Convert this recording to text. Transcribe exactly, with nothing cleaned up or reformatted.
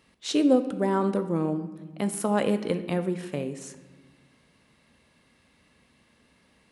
She looked round the room and saw it in every face.